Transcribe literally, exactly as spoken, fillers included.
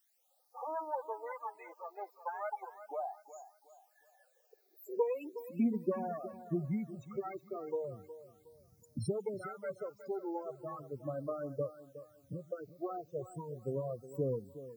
Who will deliver me from this body of death? Thanks be to God through Jesus Christ our Lord. So then I myself serve the law of God with my mind, but with my flesh I serve the law of sin.